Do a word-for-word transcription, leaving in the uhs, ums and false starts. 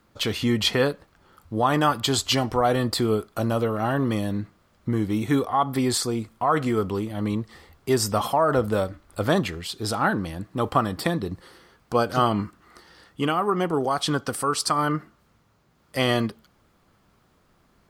such a huge hit, why not just jump right into a, another Iron Man movie, who obviously, arguably, I mean, is the heart of the Avengers, is Iron Man, no pun intended. But, um, you know, I remember watching it the first time, and